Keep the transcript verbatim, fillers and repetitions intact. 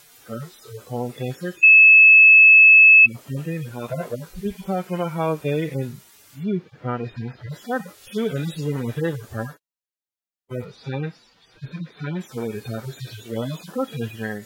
First, the colon cancer. I'm wondering how that works. People talking about how they and youth found a science for startups too, and this is one of my favorite parts. But science, specific science-related topics such as rails and protein engineering.